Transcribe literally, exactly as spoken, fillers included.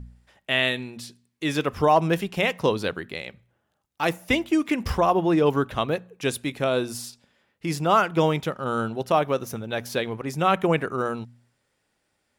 And is it a problem if he can't close every game? I think you can probably overcome it just because he's not going to earn, we'll talk about this in the next segment, but he's not going to earn